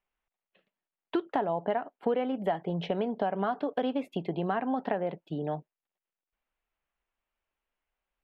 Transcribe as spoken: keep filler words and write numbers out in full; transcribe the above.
Tutta l'opera fu realizzata in cemento armato rivestito di marmo travertino.